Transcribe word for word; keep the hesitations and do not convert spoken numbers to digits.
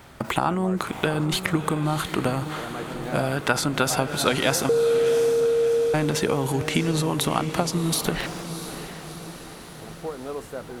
Planung äh, nicht klug gemacht oder äh, das und das habe es euch erst am dass ihr eure Routine so und so anpassen müsstet?